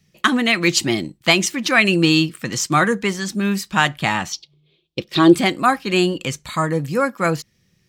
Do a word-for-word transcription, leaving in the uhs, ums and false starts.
I'm Annette Richmond. Thanks for joining me for the Smarter Business Moves podcast. If content marketing is part of your growth,